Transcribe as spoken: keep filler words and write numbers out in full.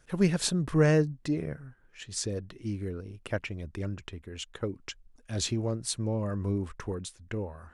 "Shall we have some bread, dear?" she said eagerly, catching at the undertaker's coat, as he once more moved towards the door.